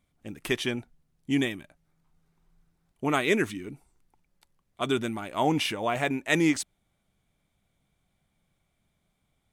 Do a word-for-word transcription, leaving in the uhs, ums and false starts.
in the kitchen, you name it. When I interviewed, other than my own show, I hadn't any experience